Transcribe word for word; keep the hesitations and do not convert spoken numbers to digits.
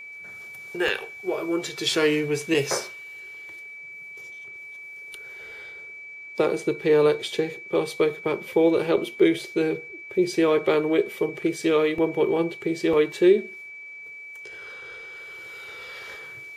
Now, what I wanted to show you was this. That is the P L X chip I spoke about before that helps boost the P C I bandwidth from P C I E one point one to P C I E two.